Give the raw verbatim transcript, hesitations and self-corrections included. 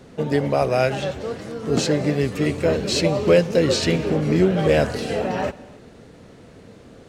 De embalagem, isso significa cinquenta e cinco mil metros.